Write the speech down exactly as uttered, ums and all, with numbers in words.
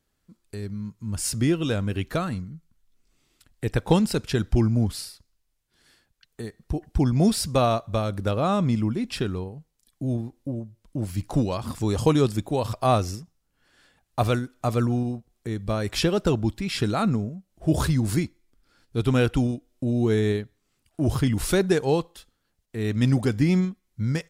מסביר לאמריקאים את הקונספט של פולמוס. פולמוס בהגדרה המילולית שלו הוא, הוא, הוא ויכוח, והוא יכול להיות ויכוח אז, אבל, אבל הוא, בהקשר התרבותי שלנו, הוא חיובי. זאת אומרת, הוא, הוא, הוא חילופי דעות מנוגדים מאוד,